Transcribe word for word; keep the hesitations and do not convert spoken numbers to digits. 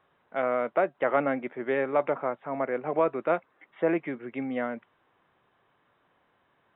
다 자가난기 페베 랍다카 상마레 학바도다 셀리큐 브김이야